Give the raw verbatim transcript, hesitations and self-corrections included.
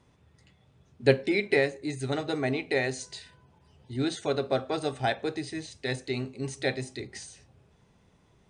The t-test is one of the many tests used for the purpose of hypothesis testing in statistics.